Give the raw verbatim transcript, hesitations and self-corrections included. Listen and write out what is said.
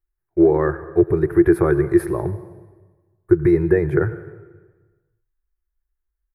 or openly criticizing Islam could be in danger.